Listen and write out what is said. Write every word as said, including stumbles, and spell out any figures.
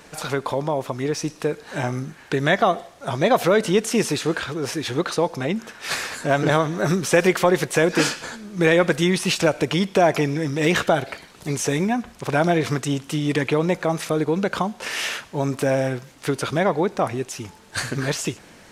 Herzlich willkommen auch von meiner Seite. Ähm, bin mega, ich habe mega Freude, hier zu sein. Es ist wirklich, es ist wirklich so gemeint. Ähm, ich habe Cedric vorhin erzählt, wir haben eben die unsere Strategietage in, im Eichberg in Sengen. Von dem her ist mir die, die Region nicht ganz völlig unbekannt. Und äh, fühlt sich mega gut an, hier zu sein. Merci.